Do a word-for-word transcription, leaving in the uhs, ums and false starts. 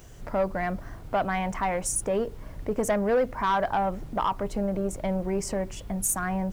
program, but my entire state, because I'm really proud of the opportunities in research and science